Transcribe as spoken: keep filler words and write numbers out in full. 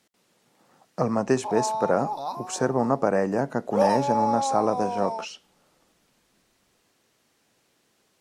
El mateix vespre, observa una parella que coneix en una sala de jocs.